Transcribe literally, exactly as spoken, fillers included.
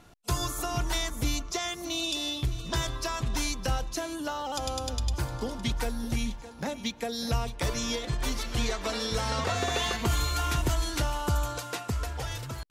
तू सोने दी चैनी मैं चांदी दा छल्ला, तू भी कल्ली मैं भी कल्ला, करिए इश्क दी बल्ला।